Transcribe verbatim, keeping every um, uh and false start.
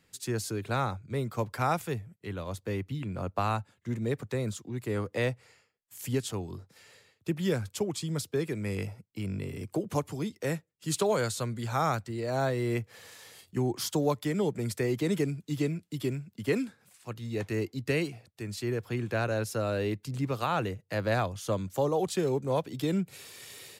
til at sidde klar med en kop kaffe, eller også bag i bilen, og bare lytte med på dagens udgave af Firtoget. Det bliver to timer spækket med en øh, god potpourri af historier, som vi har. Det er øh, jo store genåbningsdage igen, igen, igen, igen, igen. Fordi at øh, i dag, den sjette april, der er der altså øh, de liberale erhverv, som får lov til at åbne op igen.